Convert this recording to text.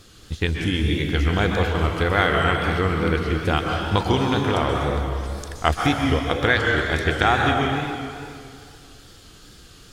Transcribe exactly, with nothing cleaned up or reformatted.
incentivi che casomai possono atterrare in altre zone della città, ma con una clausola: affitto a prezzi accettabili